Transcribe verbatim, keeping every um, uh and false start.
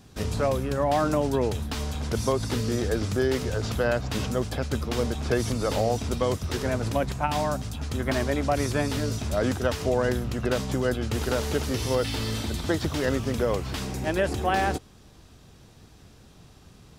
So there are no rules. The boats can be as big, as fast. There's no technical limitations at all to the boat. You can have as much power. You can have anybody's engines. Uh, you could have four engines. You could have two engines. You could have fifty foot. It's basically anything goes. And this class